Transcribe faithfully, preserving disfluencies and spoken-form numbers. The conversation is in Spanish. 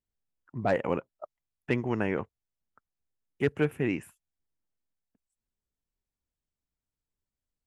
Vaya, ahora tengo una yo. ¿Qué preferís?